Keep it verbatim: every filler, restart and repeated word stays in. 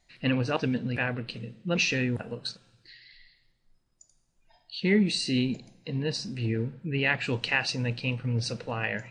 and it was ultimately fabricated. Let me show you what that looks like. Here you see in this view the actual casting that came from the supplier.